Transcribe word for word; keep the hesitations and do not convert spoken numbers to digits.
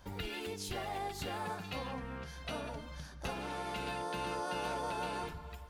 你却这哦哦哦。